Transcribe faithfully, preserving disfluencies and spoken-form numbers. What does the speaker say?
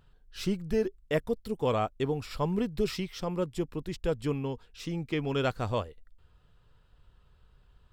শিখদের একত্র করা এবং সমৃদ্ধ শিখ সাম্রাজ্য প্রতিষ্ঠার জন্য সিংকে মনে রাখা হয়।